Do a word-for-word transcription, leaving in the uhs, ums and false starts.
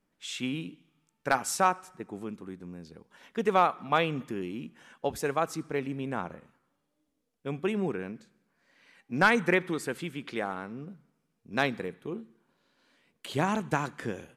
și trasat de cuvântul lui Dumnezeu. Câteva mai întâi observații preliminare. În primul rând, n-ai dreptul să fii viclean, n-ai dreptul, chiar dacă